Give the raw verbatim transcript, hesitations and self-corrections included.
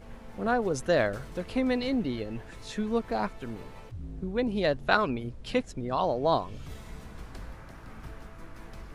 When I was there, there came an Indian to look after me, who when he had found me, kicked me all along.